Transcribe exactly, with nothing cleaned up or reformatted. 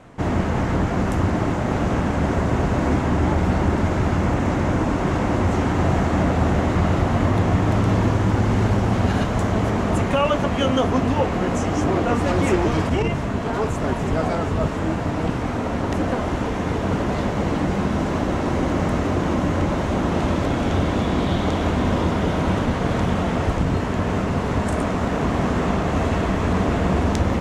Цікаво, щоб його на гудок працює. Там такі гудки. От, кстати, я зараз вас...